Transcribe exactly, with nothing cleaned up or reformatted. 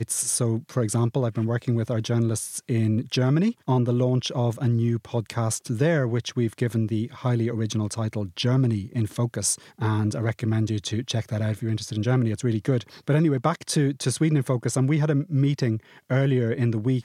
So, for example, I've been working with our journalists in Germany on the launch of a new podcast there, which we've given the highly original title Germany in Focus. And I recommend you to check that out if you're interested in Germany. It's really good. But anyway, back to, to Sweden in Focus. And we had a meeting earlier in the week